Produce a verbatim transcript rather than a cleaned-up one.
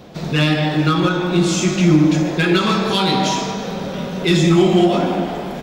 that Namal Institute, that Namal College is no more.